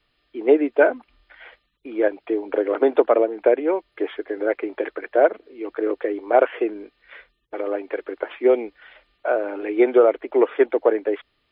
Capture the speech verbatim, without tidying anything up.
inédita y ante un reglamento parlamentario que se tendrá que interpretar. Yo creo que hay margen para la interpretación uh, leyendo el artículo ciento cuarenta y seis